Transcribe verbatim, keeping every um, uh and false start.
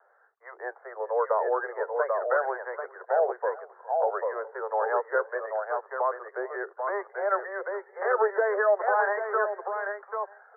U N C Lenore dot org. And again, thank you to Beverly Jenkins and all the folks over at U N C Lenore Healthcare. Been sponsors big, big interviews every day here on the Brian Hank Show.